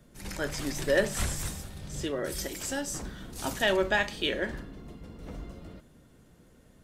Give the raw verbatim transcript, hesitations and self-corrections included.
Let's use this. See where it takes us. Okay, we're back here.